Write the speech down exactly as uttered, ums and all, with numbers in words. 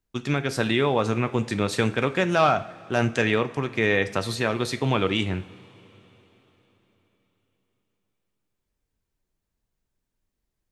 Última que salió o va a ser una continuación. Creo que es la, la anterior porque está asociado a algo así como el origen.